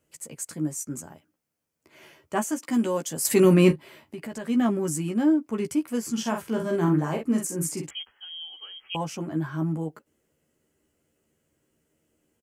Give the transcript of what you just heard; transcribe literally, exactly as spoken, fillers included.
Rechtsextremisten sei. Das ist kein deutsches Phänomen, wie Katharina Mosene, Politikwissenschaftlerin am Leibniz-Institut für Forschung in Hamburg,